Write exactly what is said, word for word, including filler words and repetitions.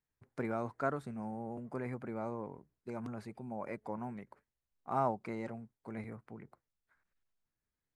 privados caros, sino un colegio privado, digámoslo así, como económico. Ah, ok, era un colegio público.